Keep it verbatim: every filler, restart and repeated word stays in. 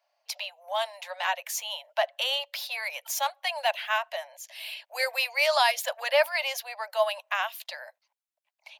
to be one dramatic scene, but a period, something that happens where we realize that whatever it is we were going after